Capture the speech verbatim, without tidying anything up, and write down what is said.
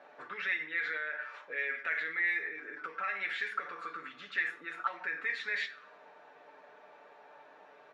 w dużej mierze, także my totalnie wszystko to, co tu widzicie, jest, jest autentyczne.